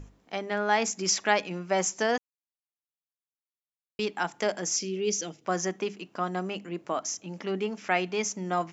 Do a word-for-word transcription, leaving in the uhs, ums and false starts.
analysts described investors after a series of positive economic reports including Friday's November